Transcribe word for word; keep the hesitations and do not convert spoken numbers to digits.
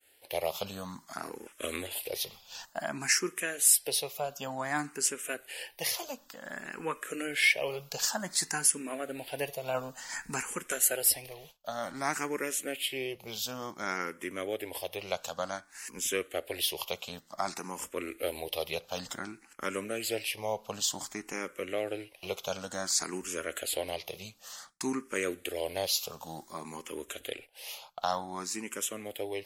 داخل اليوم مفتزم مشهور كاس بصفات يوميان بصفات دخلك وكنوش أو دخلك شتاسو مواد مخدرة تلارو برخورد سر سنگو لا خبر است نشی بزو دی مواد مخدر لکبانه زو په پولیس وخته کې الته مخبل معتادیت پیل کړل لومړی ځل چې ما پولیس وخته ته په لاړل لږ تر لږه څلور زره کسان هلته دي ټول په یو درانه سترګو ماته وکتل او ځینې کسان ماته وویل